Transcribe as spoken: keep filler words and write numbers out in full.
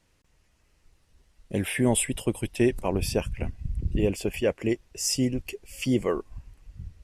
Elle fut ensuite recrutée par le Cercle, et elle se fit appeler Silk Fever.